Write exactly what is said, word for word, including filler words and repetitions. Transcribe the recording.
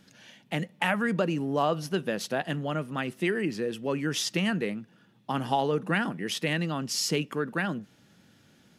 And everybody loves the Vista. And one of my theories is, well, you're standing on hallowed ground. You're standing on sacred ground.